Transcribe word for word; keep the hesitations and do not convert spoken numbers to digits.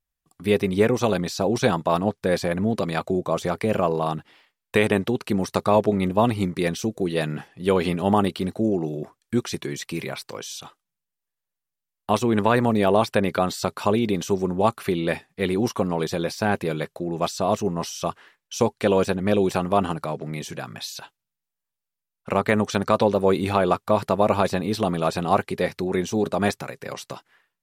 Vietin Jerusalemissa useampaan otteeseen muutamia kuukausia kerrallaan, tehden tutkimusta kaupungin vanhimpien sukujen, joihin omanikin kuuluu, yksityiskirjastoissa. Asuin vaimoni ja lasteni kanssa Khalidin suvun Wakfille eli uskonnolliselle säätiölle kuuluvassa asunnossa sokkeloisen meluisan vanhan kaupungin sydämessä. Rakennuksen katolta voi ihailla kahta varhaisen islamilaisen arkkitehtuurin suurta mestariteosta,